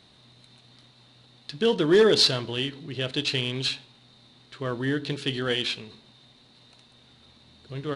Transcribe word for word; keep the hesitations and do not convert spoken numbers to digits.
To build the rear assembly, we have to change to our rear configuration. Going to our